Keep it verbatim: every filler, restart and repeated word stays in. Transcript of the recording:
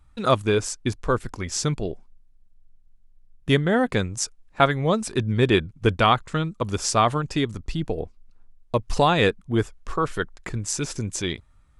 of this is perfectly simple. The Americans, having once admitted the doctrine of the sovereignty of the people, apply it with perfect consistency.